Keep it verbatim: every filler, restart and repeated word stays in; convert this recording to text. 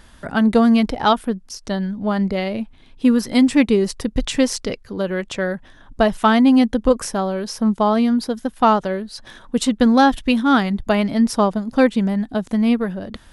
On going into Alfredston one day, he was introduced to patristic literature by finding at the booksellers some volumes of the Fathers which had been left behind by an insolvent clergyman of the neighborhood.